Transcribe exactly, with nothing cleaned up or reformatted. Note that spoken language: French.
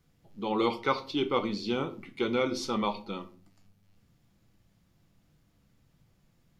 dans leur quartier parisien du canal Saint-Martin.